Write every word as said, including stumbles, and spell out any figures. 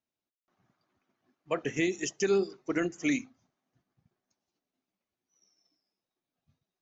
But he still couldn't flee.